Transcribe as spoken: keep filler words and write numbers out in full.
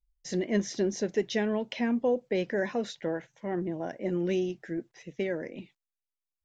is an instance of the general Campbell-Baker-Hausdorff formula in Lie group theory.